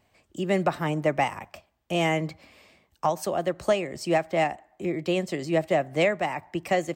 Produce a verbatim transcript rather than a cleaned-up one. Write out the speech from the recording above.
even behind their back. And also other players, you have to, your dancers, you have to have their back, because if